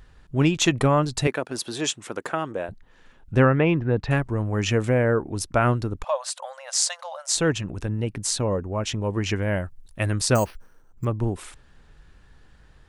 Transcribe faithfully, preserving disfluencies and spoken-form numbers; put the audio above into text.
When each had gone to take up his position for the combat, there remained in the taproom where Javert was bound to the post only a single insurgent with a naked sword watching over Javert, and himself, Mabeuf.